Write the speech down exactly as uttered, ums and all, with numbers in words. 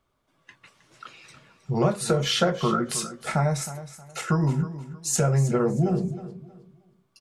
Lots of shepherds passed through selling their wool.